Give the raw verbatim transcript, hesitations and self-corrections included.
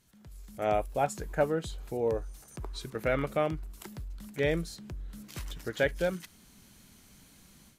uh, plastic covers for Super Famicom games to protect them.